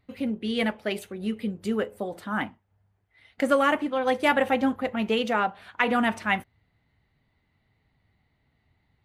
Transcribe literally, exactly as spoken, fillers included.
you can be in a place where you can do it full time. Because a lot of people are like, yeah, but if I don't quit my day job, I don't have time.